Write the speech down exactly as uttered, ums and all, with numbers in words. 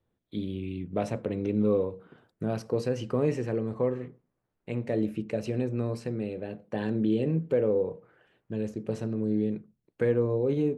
y vas aprendiendo nuevas cosas. Y como dices, a lo mejor en calificaciones no se me da tan bien, pero me la estoy pasando muy bien. Pero oye,